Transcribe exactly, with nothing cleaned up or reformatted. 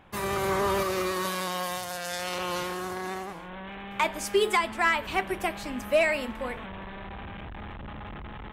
At the speeds I drive, head protection's very important.